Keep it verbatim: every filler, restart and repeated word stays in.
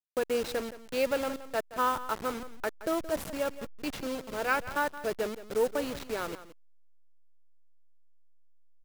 उपदेशं केवलं तथा अहम् अट्टोकस्य भित्तिषु मराठाध्वजं रोपयिष्यामि।